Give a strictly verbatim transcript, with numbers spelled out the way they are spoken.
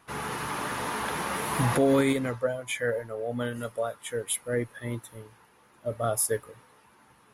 A boy in a brown shirt and a woman in a black shirt spray painting a bicycle.